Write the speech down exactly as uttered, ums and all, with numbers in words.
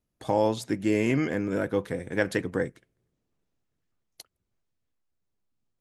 pause the game and they're like, okay, I got to take a break.